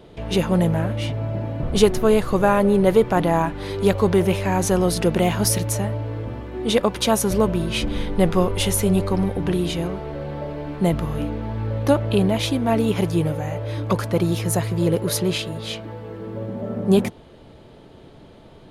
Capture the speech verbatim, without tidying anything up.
že ho nemáš? Že tvoje chování nevypadá, jako by vycházelo z dobrého srdce? Že občas zlobíš, nebo že jsi někomu ublížil? Neboj, to i naši malí hrdinové, o kterých za chvíli uslyšíš. Něk-